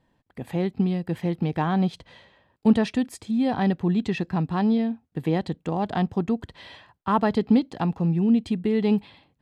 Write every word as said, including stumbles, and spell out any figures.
Gefällt mir, gefällt mir gar nicht, unterstützt hier eine politische Kampagne, bewertet dort ein Produkt, arbeitet mit am Community Building,